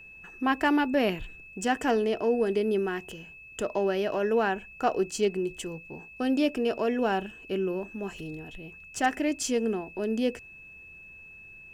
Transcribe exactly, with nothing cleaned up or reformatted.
Maka maber, Jakal ne owuonde ni make to oweye olwar ka ochiegni chopo. Ondiek ne olwar e lo mohinyore. Chakre chieng'no, Ondiek